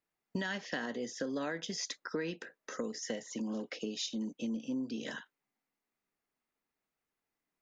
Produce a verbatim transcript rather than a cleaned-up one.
Nifad is the largest grape processing location in India.